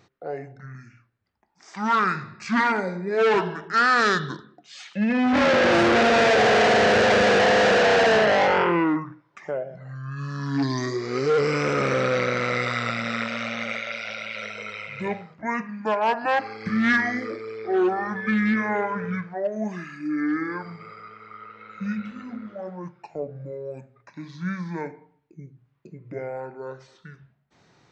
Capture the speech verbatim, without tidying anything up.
ugly. Three, two, one, and the banana peel earlier, you know him? He didn't want to come on because he's a cucarachi.